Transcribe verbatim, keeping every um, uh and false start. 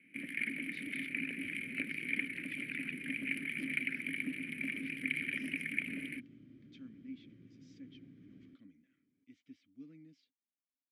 Determination is essential in overcoming them. It's this willingness